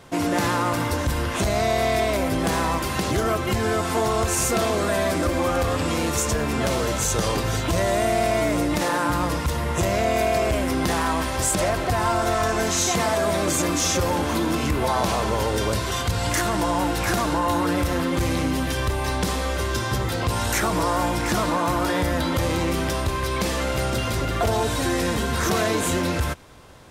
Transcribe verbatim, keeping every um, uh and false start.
Now, hey now, you're a beautiful soul and the world needs to know it. So, hey now, hey now, step out of the shadows and show who you are. Oh, come on, come on and be. Come on, come on and be. Open, crazy.